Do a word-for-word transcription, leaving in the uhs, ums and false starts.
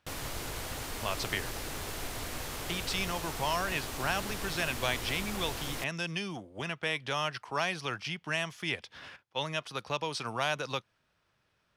Lots of beer. eighteen over par is proudly presented by Jamie Wilkie and the new Winnipeg Dodge Chrysler Jeep Ram Fiat, pulling up to the clubhouse in a ride that looked